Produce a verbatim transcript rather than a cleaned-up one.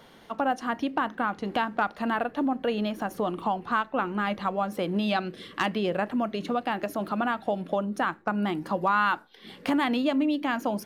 ประชาธิปัตย์กล่าวถึงการปรับคณะรัฐมนตรีในสัดส่วนของพรรคหลังนายถาวรเสนเนียมอดีตรัฐมนตรีช่วยว่าการกระทรวงคมนาคมพ้นจากตำแหน่งค่ะว่าขณะนี้ยังไม่มีการส่ง